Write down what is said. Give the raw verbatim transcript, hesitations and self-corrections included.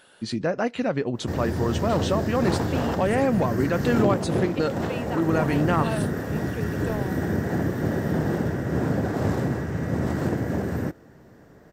You see, they, they could have it all to play for as well. So I'll be honest, I am worried. I do like to think that we will have enough.